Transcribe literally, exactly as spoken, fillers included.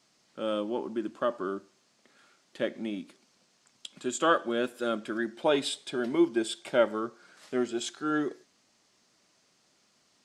uh, what would be the proper technique. To start with, um, to replace, to remove this cover, there's a screw